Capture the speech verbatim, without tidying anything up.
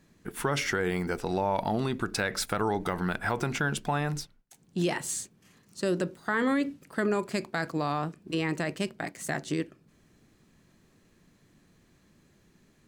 frustrating that the law only protects federal government health insurance plans? Yes. So the primary criminal kickback law, the anti-kickback statute,